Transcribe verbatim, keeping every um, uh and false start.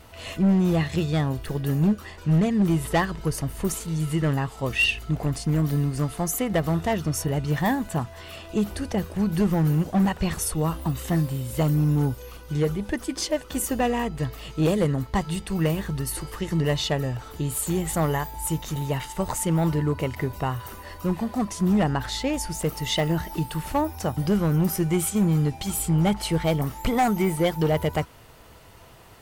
Il n'y a rien autour de nous, même les arbres sont fossilisés dans la roche. Nous continuons de nous enfoncer davantage dans ce labyrinthe et tout à coup, devant nous, on aperçoit enfin des animaux. Il y a des petites chèvres qui se baladent et elles, elles n'ont pas du tout l'air de souffrir de la chaleur. Et si elles sont là, c'est qu'il y a forcément de l'eau quelque part. Donc on continue à marcher sous cette chaleur étouffante. Devant nous se dessine une piscine naturelle en plein désert de la Tatacoa.